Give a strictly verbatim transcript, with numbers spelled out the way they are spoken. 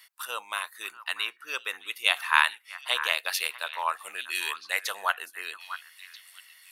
เพิ่มมากขึ้นอันนี้เพื่อเป็นวิทยาทานให้แก่เกษตรกรคนอื่นๆในจังหวัดอื่นๆ